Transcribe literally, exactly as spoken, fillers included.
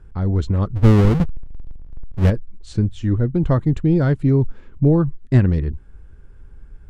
I was not bored. Yet, since you have been talking to me, I feel more animated.